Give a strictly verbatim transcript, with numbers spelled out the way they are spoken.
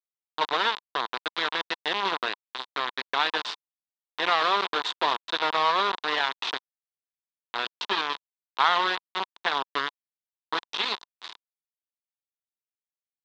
the milestone that we are meant to emulate is going to guide us in our own response and in our own reaction uh, to our encounter with Jesus.